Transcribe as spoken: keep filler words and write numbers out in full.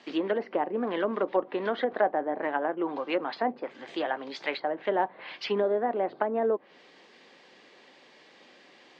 pidiéndoles que arrimen el hombro porque no se trata de regalarle un gobierno a Sánchez, decía la ministra Isabel Celaá, sino de darle a España lo